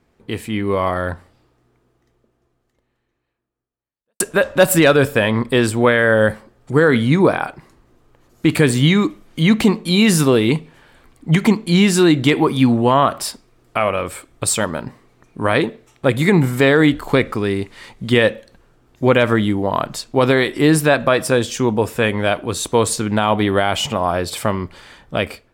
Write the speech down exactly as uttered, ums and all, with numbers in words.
if you are... That, that's the other thing, is where where are you at? Because you you can easily you can easily get what you want out of a sermon, right? Like you can very quickly get whatever you want, whether it is that bite-sized chewable thing that was supposed to now be rationalized from like